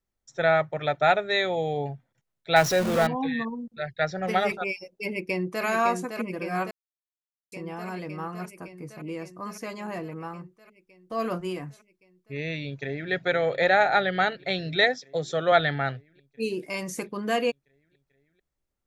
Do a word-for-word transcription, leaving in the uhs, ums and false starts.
extra por la tarde o clases durante No, no. las clases normales? O Desde sea, que, desde que entras a kindergarten, enseñaban alemán hasta que salías. Once años de alemán, todos los días. qué increíble, pero ¿era alemán e inglés o solo alemán? Y en secundaria